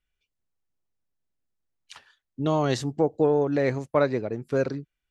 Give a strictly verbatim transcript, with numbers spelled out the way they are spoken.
No, es un poco lejos para llegar en ferry.